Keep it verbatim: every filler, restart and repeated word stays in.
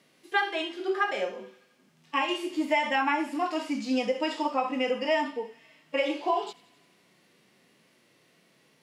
pra dentro do cabelo. Aí se quiser dar mais uma torcidinha depois de colocar o primeiro grampo, pra ele continuar